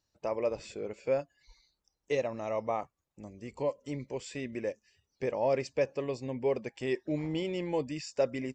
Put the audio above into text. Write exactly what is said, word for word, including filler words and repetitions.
tavola da surf era una roba, non dico impossibile, però rispetto allo snowboard che un minimo di stabilità